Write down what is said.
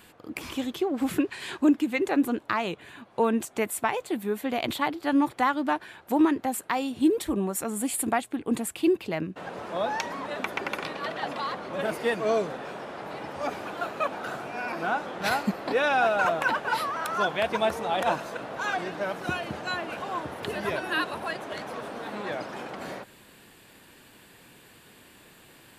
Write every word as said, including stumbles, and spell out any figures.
Kikiriki rufen und gewinnt dann so ein Ei. Und der zweite Würfel, der entscheidet dann noch darüber, wo man das Ei hintun muss. Also sich zum Beispiel unters Kinn klemmen. Und? Unters Kinn. Oh. Na? Na? Ja! So, wer hat die meisten Eier? Eins, zwei, drei, oh! Hier. Hier. Hier.